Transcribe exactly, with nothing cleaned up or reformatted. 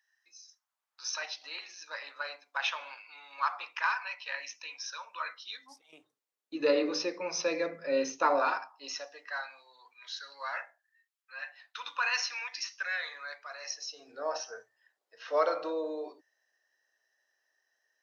do site deles, vai, vai baixar um, um A P K, né, que é a extensão do arquivo. Sim. E daí você consegue é, instalar esse A P K no, no celular, né? Tudo parece muito estranho, né? Parece assim, nossa, fora do...